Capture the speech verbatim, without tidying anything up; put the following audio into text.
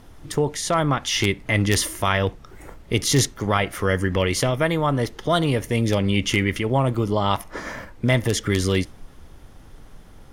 talk so much shit and just fail. It's just great for everybody. So if anyone, there's plenty of things on YouTube. If you want a good laugh, Memphis Grizzlies.